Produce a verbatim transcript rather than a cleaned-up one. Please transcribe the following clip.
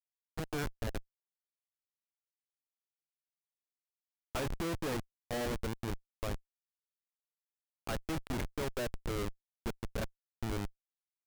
I still think all of them is like, I think we still better with the best human